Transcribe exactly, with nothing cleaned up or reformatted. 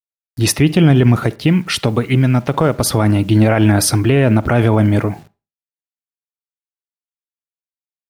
Действительно ли мы хотим, чтобы именно такое послание Генеральная Ассамблея направила миру?